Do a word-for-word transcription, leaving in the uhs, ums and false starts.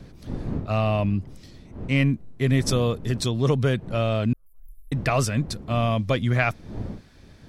Um, and and it's a it's a little bit uh, it doesn't, uh, but you have